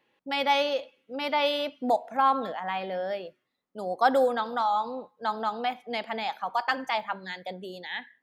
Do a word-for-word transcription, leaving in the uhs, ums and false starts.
ไม่ได้ ไม่ได้บกพร่องหรืออะไรเลย หนูก็ดูน้อง ๆ น้อง ๆ ใน ในแผนกเขาก็ตั้งใจทำงานกันดีนะ